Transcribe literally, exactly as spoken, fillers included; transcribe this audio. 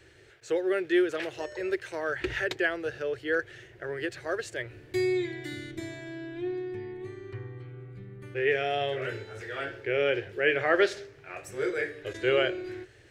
So what we're going to do is I'm going to hop in the car, head down the hill here, and we're going to get to harvesting. Hey, um, how's it going? Good. Ready to harvest? Absolutely. Let's do it.